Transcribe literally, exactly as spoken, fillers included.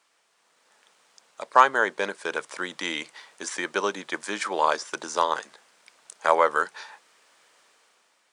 A primary benefit of three D is the ability to visualize the design. However,